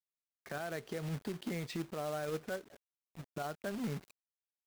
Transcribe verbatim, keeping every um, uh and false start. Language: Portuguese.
Cara, aqui é muito quente, ir pra lá é outra... Exatamente.